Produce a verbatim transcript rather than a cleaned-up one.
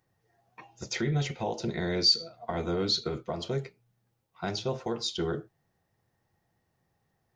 The three metropolitan areas are those of Brunswick, Hinesville-Fort Stewart.